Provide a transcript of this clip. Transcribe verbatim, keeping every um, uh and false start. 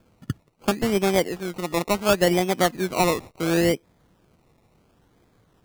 Something again that is reasonable. Talk about the limit that is all spirit.